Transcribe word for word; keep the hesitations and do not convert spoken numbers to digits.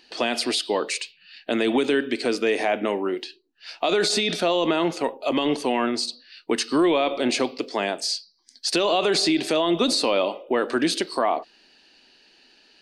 Plants were scorched, and they withered because they had no root. Other seed fell among, th- among thorns, which grew up and choked the plants. Still other seed fell on good soil, where it produced a crop.